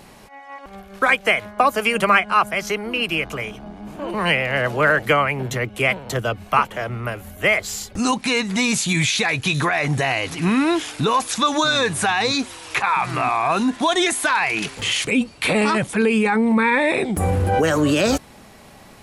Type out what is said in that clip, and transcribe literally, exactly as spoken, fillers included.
Right then, both of you to my office immediately. We're going to get to the bottom of this. Look at this, you shaky granddad. Hmm? Lost for words, eh? Come on. What do you say? Speak carefully, young man. Well, yes.